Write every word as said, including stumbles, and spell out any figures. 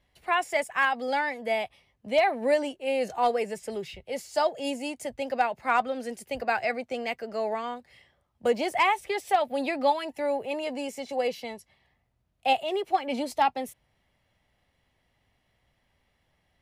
process, I've learned that there really is always a solution. It's so easy to think about problems and to think about everything that could go wrong. But just ask yourself, when you're going through any of these situations, at any point did you stop and